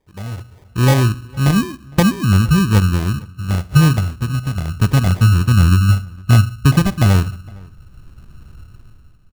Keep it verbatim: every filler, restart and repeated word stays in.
Lời nắm tấm nhận thấy gần gũi và thơ bài tới các bạn, thì các bạn sẽ hiểu cái nội dung này. Tôi sẽ bắt đầu